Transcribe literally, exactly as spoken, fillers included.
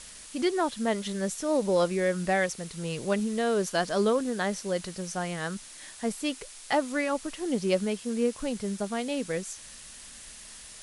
He did not mention a syllable of your embarrassment to me, when he knows that, alone and isolated as I am, I seek every opportunity of making the acquaintance of my neighbours.